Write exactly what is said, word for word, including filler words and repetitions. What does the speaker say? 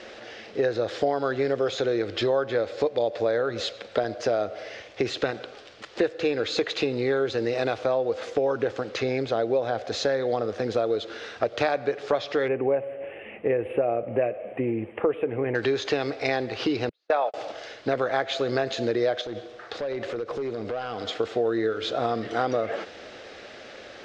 is a former University of Georgia football player. He spent, uh, he spent fifteen or sixteen years in the N F L with four different teams. I will have to say one of the things I was a tad bit frustrated with is uh, that the person who introduced him and he himself never actually mentioned that he actually played for the Cleveland Browns for four years. Um, I'm a